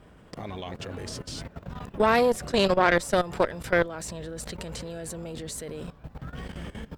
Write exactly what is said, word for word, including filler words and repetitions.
on a long-term basis. Why is clean water so important for Los Angeles to continue as a major city?